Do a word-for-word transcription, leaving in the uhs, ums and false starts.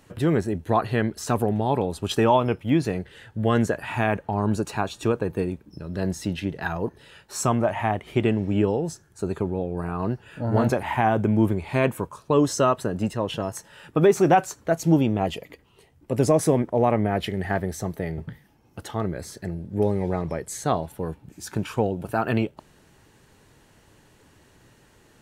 doing is they brought him several models, which they all ended up using. Ones that had arms attached to it that they you know, then C G'd out. Some that had hidden wheels so they could roll around. Uh-huh. Ones that had the moving head for close-ups and detail shots. But basically, that's that's movie magic. But there's also a lot of magic in having something autonomous and rolling around by itself, or is controlled without any